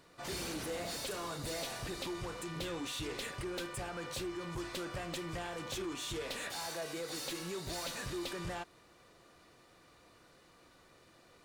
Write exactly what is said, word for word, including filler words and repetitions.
Done that, people want the new shit. 그렇다면 지금부터 당장 나를 주시해. I got everything you want. 누가 나